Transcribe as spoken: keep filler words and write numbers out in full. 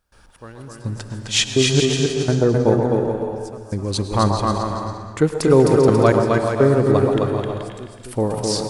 For an instant, the shade thunderbolt I was upon him drifted over them like a thread of light before us.